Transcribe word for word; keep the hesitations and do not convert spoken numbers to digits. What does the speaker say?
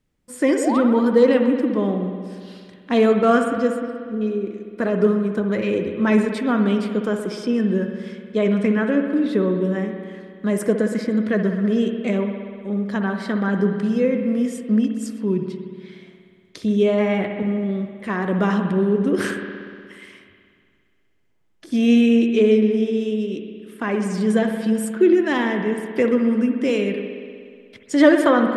O senso de humor dele é muito bom. Aí eu gosto de assistir para dormir também ele. Mas ultimamente que eu tô assistindo, e aí não tem nada a ver com o jogo, né? Mas que eu tô assistindo para dormir é um, um canal chamado Beard Meets Meets Food, que é um cara barbudo que ele faz desafios culinários pelo mundo inteiro. Você já ouviu falar no